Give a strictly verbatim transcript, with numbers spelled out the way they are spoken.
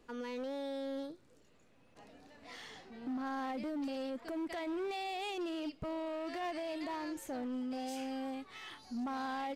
அமணி மாடு மேய்க்கும் கண்ணே நீ போக வேண்டாம் சொன்னே மாடு